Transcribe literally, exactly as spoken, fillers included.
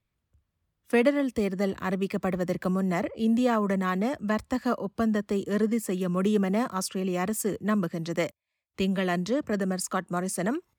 Federal தேர்தல் அறிவிக்கப்படுவதற்கு முன்னர் இந்தியாவுடனான வர்த்தக ஒப்பந்தத்தை இறுதி செய்ய முடியும் என ஆஸ்திரேலிய அரசு நம்புகின்றது. திங்களன்று பிரதமர் ஸ்காட் மாரிசனும்